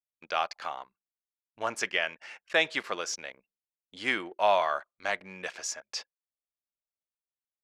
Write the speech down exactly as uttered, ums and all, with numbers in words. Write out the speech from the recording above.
dot com. Once again, thank you for listening. You are magnificent.